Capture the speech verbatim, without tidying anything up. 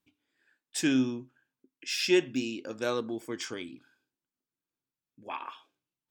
to should be available for trade. Wow.